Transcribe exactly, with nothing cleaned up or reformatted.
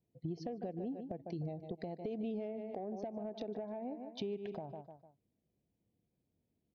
भीषण गर्मी पड़ती है। तो कहते भी हैं कौन सा माह चल रहा है, जेठ का।